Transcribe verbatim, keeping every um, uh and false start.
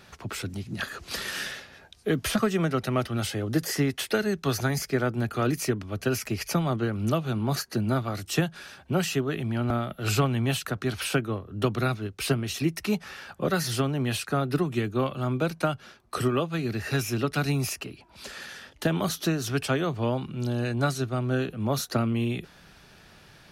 w poprzednich dniach. Przechodzimy do tematu naszej audycji. Cztery poznańskie radne Koalicji Obywatelskiej chcą, aby nowe mosty na Warcie nosiły imiona żony Mieszka pierwszego Dobrawy Przemyślitki oraz żony Mieszka drugiego Lamberta Królowej Rychezy Lotaryńskiej. Te mosty zwyczajowo nazywamy mostami